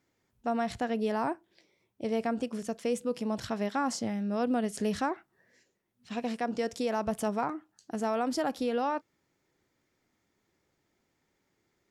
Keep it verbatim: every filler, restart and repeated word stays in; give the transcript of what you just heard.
במערכת הרגילה, והקמתי קבוצת פייסבוק עם עוד חברה שמאוד מאוד הצליחה, ואחר כך הקמתי עוד קהילה בצבא, אז העולם של הקהילות